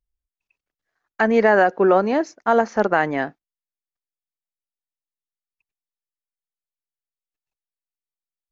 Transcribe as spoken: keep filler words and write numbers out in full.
Anirà de colònies a la Cerdanya.